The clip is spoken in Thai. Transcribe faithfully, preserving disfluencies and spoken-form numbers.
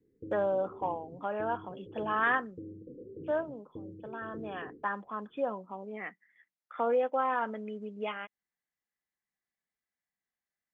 เจอของเขาเรียกว่าของอิสลาม ซึ่งของอิสลามเนี่ยตามความเชื่อของเขาเนี่ย เขาเรียกว่ามันมีวิญญาณ